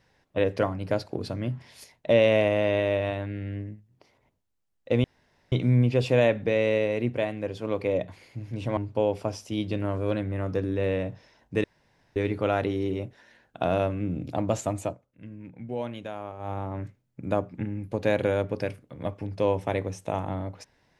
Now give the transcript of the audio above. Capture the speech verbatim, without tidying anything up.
elettronica, scusami. Ehm, E, mi, mi piacerebbe riprendere, solo che diciamo un po' fastidio, non avevo nemmeno delle, delle auricolari ehm, abbastanza mm, buoni da, da, mm, poter, poter appunto fare questa,